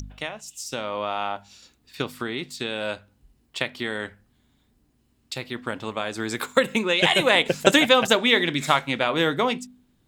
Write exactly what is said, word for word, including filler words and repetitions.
podcast. So uh, feel free to check your check your parental advisories accordingly. Anyway, the three films that we are going to be talking about, we are going to